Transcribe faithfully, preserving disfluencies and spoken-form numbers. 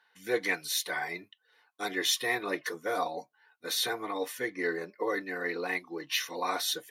Wittgenstein, under Stanley Cavell, a seminal figure in ordinary language philosophy.